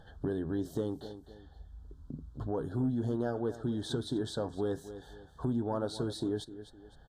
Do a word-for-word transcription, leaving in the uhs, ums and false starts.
really rethink what who you hang out with, who you associate yourself with, who you want to associate yourself